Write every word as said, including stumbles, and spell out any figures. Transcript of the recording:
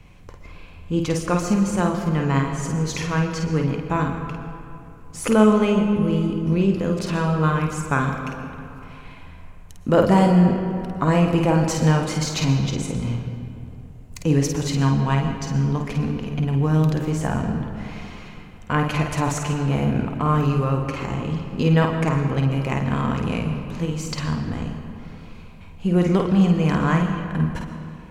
He just got himself in a mess and was trying to win it back. Slowly, we rebuilt our lives back. But then I began to notice changes in him. He was putting on weight and looking in a world of his own. I kept asking him, "Are you okay? You're not gambling again, are you? Please tell me." He would look me in the eye and